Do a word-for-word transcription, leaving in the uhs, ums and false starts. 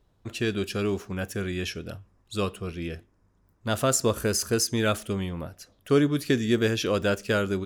که دچار عفونت ریه شدم. ذات‌الریه. نفس با خسخس میرفت و میومد. طوری بود که دیگه بهش عادت کرده